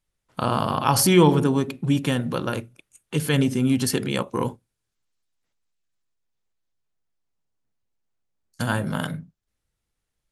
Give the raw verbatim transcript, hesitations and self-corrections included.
Uh, I'll see you over the week weekend, but like, if anything, you just hit me up, bro. All right, man.